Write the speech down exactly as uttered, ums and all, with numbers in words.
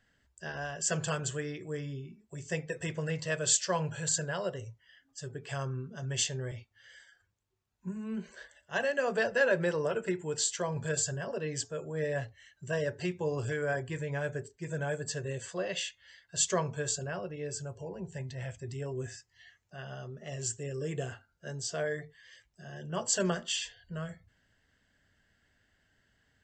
Uh, sometimes we, we, we think that people need to have a strong personality to become a missionary. Mm, I don't know about that. I've met a lot of people with strong personalities, but where they are people who are giving over, given over to their flesh, a strong personality is an appalling thing to have to deal with um, as their leader. And so uh, not so much, no.